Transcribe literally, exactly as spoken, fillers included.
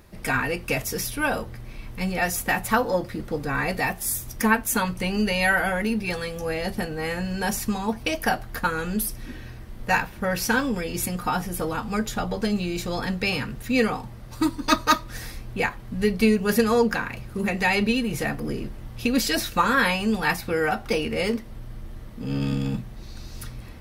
God gets a stroke. And yes, that's how old people die. That's got something they are already dealing with, and then a small hiccup comes that for some reason causes a lot more trouble than usual, and bam, funeral. Yeah, the dude was an old guy who had diabetes, I believe. He was just fine last we were updated. Mm.